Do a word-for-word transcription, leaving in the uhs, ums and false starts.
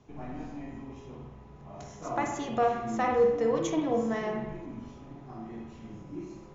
Спасибо, салют, ты очень умная.